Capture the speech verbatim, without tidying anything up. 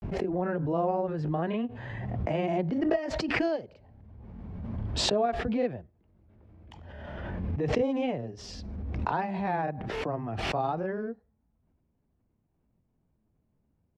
He wanted to blow all of his money and did the best he could. So I forgive him. The thing is, I had from my father